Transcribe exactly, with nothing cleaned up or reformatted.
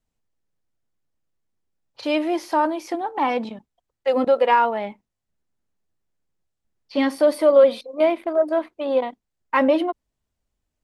Tive só no ensino médio. Segundo grau, é. Tinha sociologia e filosofia. A mesma